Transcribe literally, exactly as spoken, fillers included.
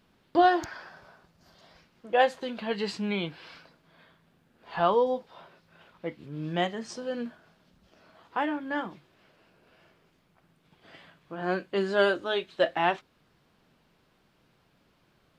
But you guys think I just need help? Like medicine? I don't know. Well, is there like the F